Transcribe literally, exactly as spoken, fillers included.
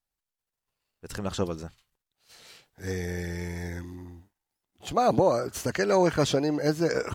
וצריכים לחשוב על זה. תשמע, בוא, תסתכל לאורך השנים, איזה,